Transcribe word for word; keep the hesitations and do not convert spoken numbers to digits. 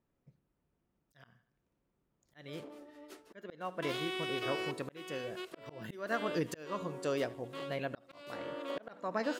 อา อันนี้ก็จะเป็นนอกประเด็นที่คนอื่นเขาคงจะไม่ได้เจอ โอ้โฮ ว่าถ้าคนอื่นเจอก็คงเจออย่างผมในลำดับต่อไป ลำดับต่อไปก็คือ